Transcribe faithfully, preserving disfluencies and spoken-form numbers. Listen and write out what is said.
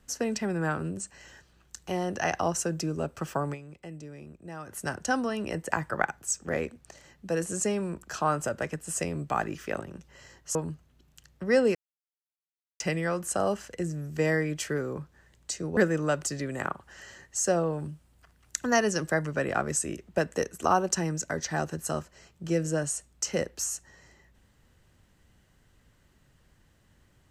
spending time in the mountains. And I also do love performing and doing, now it's not tumbling, it's acrobats, right? But it's the same concept, like it's the same body feeling. So really, ten-year-old self is very true to what I really love to do now. So, and that isn't for everybody, obviously, but a lot of times our childhood self gives us tips